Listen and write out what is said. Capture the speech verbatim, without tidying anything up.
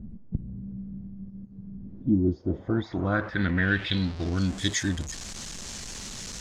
He was the first Latin American-born pitcher to